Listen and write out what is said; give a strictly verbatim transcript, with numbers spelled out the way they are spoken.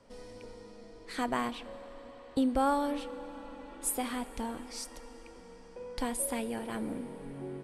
خبر این بار صحت داشت تا از سیارمون.